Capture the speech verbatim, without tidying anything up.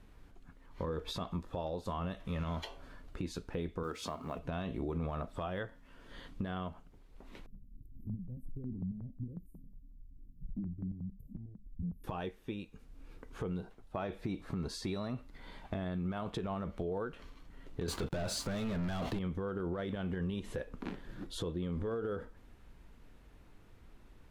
or if something falls on it, you know, piece of paper or something like that, you wouldn't want to fire. Now, the best way to mount this would be five feet from the five feet from the ceiling, and mount it on a board is the best thing, and mount the inverter right underneath it. So the inverter